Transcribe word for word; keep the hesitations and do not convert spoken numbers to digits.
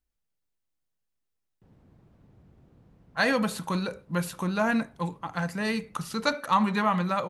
ايوه بس كل بس كلها ن- هتلاقي قصتك عمرو دياب عامل لها